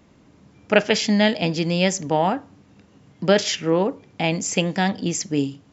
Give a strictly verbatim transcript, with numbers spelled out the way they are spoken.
Professional Engineers Board, Birch Road and Sengkang East Way.